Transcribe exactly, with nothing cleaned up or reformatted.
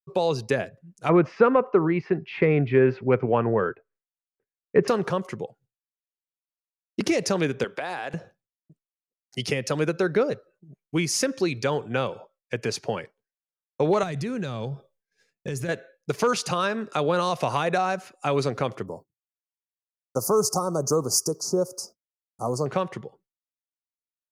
football is dead. I would sum up the recent changes with one word. It's uncomfortable. You can't tell me that they're bad. You can't tell me that they're good. We simply don't know at this point. But what I do know is that the first time I went off a high dive, I was uncomfortable. The first time I drove a stick shift, I was uncomfortable.